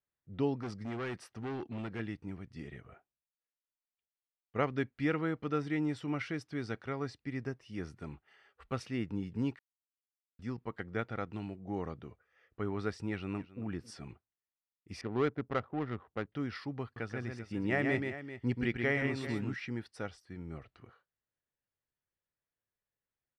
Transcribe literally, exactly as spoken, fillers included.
долго сгнивает ствол многолетнего дерева. Правда, первое подозрение сумасшествия закралось перед отъездом, в последние дни, когда ходил по когда-то родному городу, по его заснеженным улицам, и силуэты прохожих в пальто и шубах казались тенями, непрекаянно служащими в царстве мертвых.